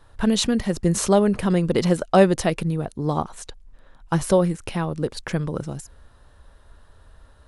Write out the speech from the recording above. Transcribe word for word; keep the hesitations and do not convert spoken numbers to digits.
Punishment has been slow in coming, but it has overtaken you at last. I saw his coward lips tremble as I